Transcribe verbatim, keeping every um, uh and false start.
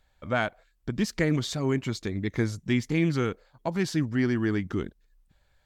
that. But this game was so interesting because these teams are obviously really, really good.